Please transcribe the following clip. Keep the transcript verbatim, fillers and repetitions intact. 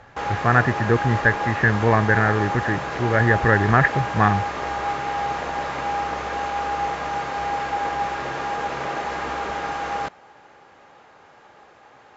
fanatici do kníh, tak píšem, volám Bernardovi, počuj, úvahy a projevy, máš to? Mám.